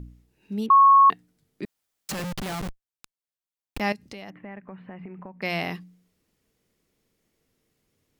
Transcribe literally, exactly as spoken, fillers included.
miten yhteisöt ja käyttäjät verkossa esim. Kokee